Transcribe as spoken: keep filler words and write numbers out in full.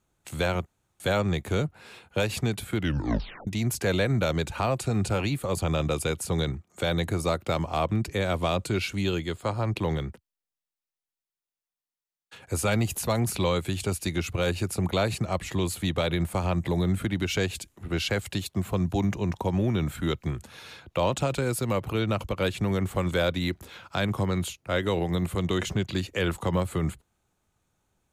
Wer Wernicke rechnet für den Dienst der Länder mit harten Tarifauseinandersetzungen. Wernicke sagte am Abend, er erwarte schwierige Verhandlungen. Es sei nicht zwangsläufig, dass die Gespräche zum gleichen Abschluss wie bei den Verhandlungen für die Beschäftigten von Bund und Kommunen führten. Dort hatte es im April nach Berechnungen von Verdi Einkommenssteigerungen von durchschnittlich elf Komma fünf